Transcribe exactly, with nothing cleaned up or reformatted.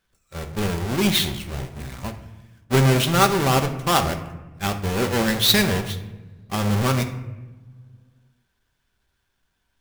uh, their leases right now when there's not a lot of product out there or incentives on the money